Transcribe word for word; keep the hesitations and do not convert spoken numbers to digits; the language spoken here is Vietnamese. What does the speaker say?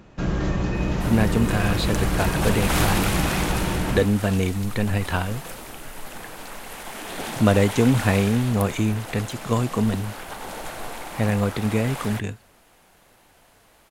Hôm nay chúng ta sẽ thực tập với đề tài định và niệm trên hơi thở. Mà đại chúng hãy ngồi yên trên chiếc gối của mình, hay là ngồi trên ghế cũng được.